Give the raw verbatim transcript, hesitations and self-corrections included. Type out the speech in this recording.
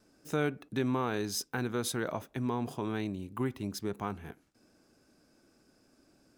Third demise anniversary of Imam Khomeini. Greetings be upon him.